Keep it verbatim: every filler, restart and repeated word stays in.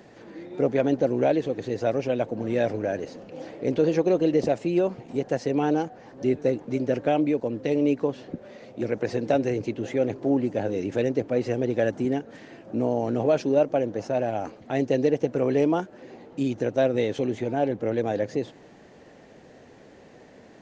propiamente rurales o que se desarrollan en las comunidades rurales. Entonces yo creo que el desafío y esta semana de, de intercambio con técnicos y representantes de instituciones públicas de diferentes países de América Latina no, nos va a ayudar para empezar a, a entender este problema y tratar de solucionar el problema del acceso.